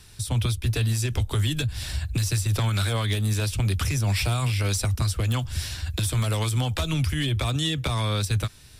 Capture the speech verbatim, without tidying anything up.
sont hospitalisés pour Covid, nécessitant une réorganisation des prises en charge. Certains soignants ne sont malheureusement pas non plus épargnés par cette